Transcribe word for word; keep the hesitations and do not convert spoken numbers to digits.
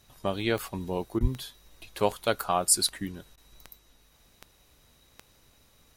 Maria von Burgund, die Tochter Karls des Kühnen.